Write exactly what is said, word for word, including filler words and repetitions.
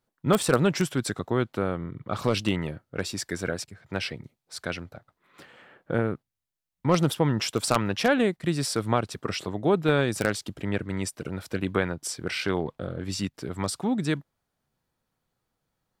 Но все равно чувствуется какое-то охлаждение российско-израильских отношений, скажем так. Можно вспомнить, что в самом начале кризиса, в марте прошлого года, израильский премьер-министр Нафтали Беннет совершил визит в Москву, где